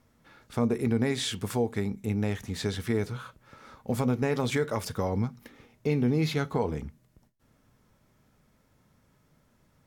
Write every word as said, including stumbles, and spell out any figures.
van de Indonesische bevolking in negentien zesenveertig om van het Nederlands juk af te komen, Indonesia Calling.